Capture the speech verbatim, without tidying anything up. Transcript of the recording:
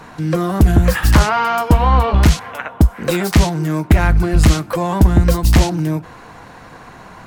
Номер алло. Не помню, как мы знакомы, но помню